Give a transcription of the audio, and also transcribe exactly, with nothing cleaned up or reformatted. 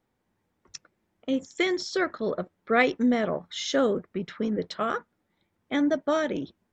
A thin circle of bright metal showed between the top and the body.